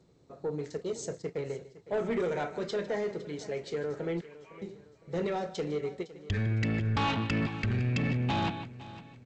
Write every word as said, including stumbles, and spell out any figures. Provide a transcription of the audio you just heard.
आपको मिल सके सबसे पहले। और वीडियो अगर आपको अच्छा लगता है तो प्लीज लाइक, शेयर और कमेंट। धन्यवाद। चलिए देखते